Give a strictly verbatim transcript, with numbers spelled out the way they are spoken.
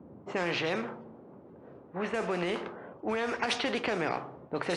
c'est un j'aime, vous abonner ou même acheter des caméras. Donc